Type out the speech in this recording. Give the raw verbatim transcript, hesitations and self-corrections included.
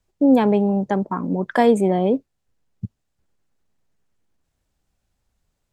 Nhà mình tầm khoảng một cây gì đấy.